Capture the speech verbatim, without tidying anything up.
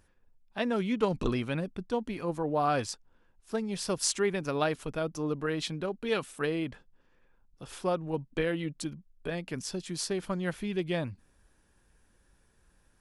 I know you don't believe in it, but don't be overwise. Fling yourself straight into life without deliberation. Don't be afraid. The flood will bear you to the bank and set you safe on your feet again.